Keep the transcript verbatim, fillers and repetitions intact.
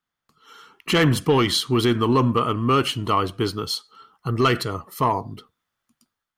James Boyce was in the lumber and merchandise business, and later farmed.